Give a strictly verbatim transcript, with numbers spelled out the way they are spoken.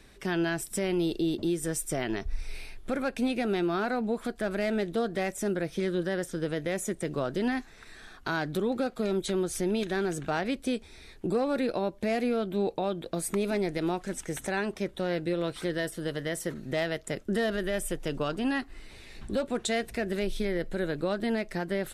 na sceni i iza scene. Prva knjiga memoara obuhvata vreme do decembra hiljadu devetsto devedesete. godine, a druga kojom ćemo se mi danas baviti govori o periodu od osnivanja Demokratske stranke, to je bilo hiljadu devetsto devedesete. godine, do početka dve hiljade prve. godine kada je